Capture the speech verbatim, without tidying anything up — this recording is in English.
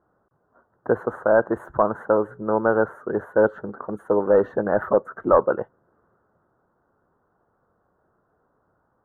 The society sponsors numerous research and conservation efforts globally.